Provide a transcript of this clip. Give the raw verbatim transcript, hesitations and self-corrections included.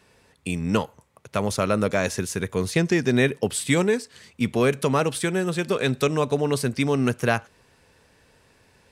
Y no. Estamos hablando acá de ser seres conscientes y tener opciones y poder tomar opciones, ¿no es cierto?, en torno a cómo nos sentimos en nuestra